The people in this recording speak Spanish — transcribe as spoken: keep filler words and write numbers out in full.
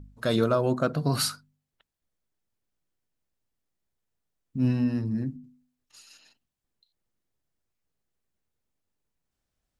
Cayó la boca a todos. Ujú.